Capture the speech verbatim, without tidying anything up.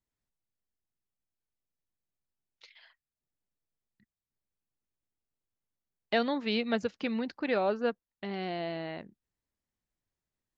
Eu não vi, mas eu fiquei muito curiosa. é,